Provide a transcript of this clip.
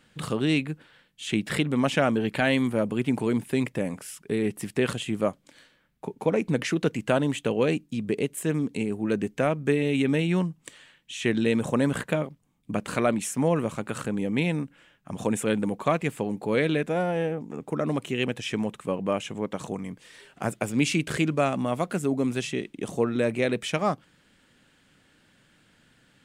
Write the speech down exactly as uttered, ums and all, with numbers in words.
חריג, שהתחיל במה שהאמריקאים והבריטים קוראים think tanks, צוותי חשיבה. כל ההתנגשות הטיטנים שאתה רואה, היא בעצם הולדתה בימי עיון של מכוני מחקר. בהתחלה משמאל ואחר כך מימין, המכון ישראל לדמוקרטיה, פורום קהלת, כולנו מכירים את השמות כבר בשבועות האחרונים. אז, אז מי שהתחיל במאבק הזה הוא גם זה שיכול להגיע לפשרה.